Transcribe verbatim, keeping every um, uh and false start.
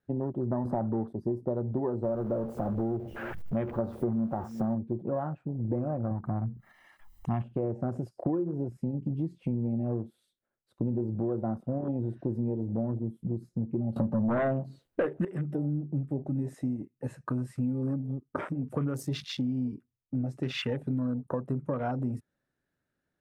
minutos dá um sabor, se você espera duas horas dá outro sabor, né, por causa de fermentação e tudo. Eu acho bem legal, cara. Acho que é, são essas coisas assim que distinguem, né, os, as comidas boas das ruins, os cozinheiros bons dos, dos que não são tão bons. Então, um pouco nesse, essa coisa assim, eu lembro quando eu assisti Masterchef, eu não lembro qual temporada,